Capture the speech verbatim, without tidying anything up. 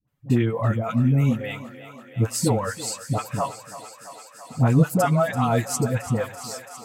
who are not naming the source of help. I lift up my eyes to the hills.